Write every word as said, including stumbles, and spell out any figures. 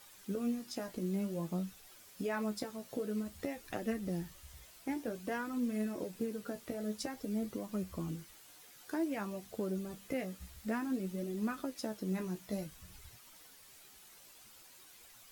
lunyo catine woko. Yamo chako kodo matek adada. Ento dano meno obedo ka telo catine dwoko i kono. Ka yamo kodo matek, dano ni bene mako catine matek.